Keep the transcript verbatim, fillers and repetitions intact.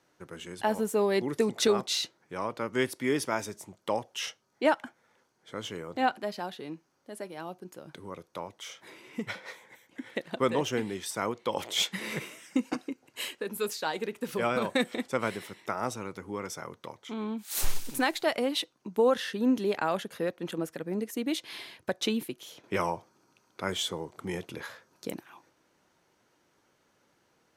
Also so ein Dutsch. Ja, da bei uns wäre es jetzt ein Touch. Ja. Ist auch schön, oder? Ja, das ist auch schön. Das sage ich auch ab und zu. Du hast einen Touch. Aber noch schöner ist Sau-Touch. Das ist so eine Steigerung davon. Ja, ja. Das wäre der Vertaser, der hure Sau-Touch. Mm. Das nächste ist wahrscheinlich auch schon gehört, wenn du schon mal in Graubünden warst, Pazifik. Ja, das ist so gemütlich. Genau.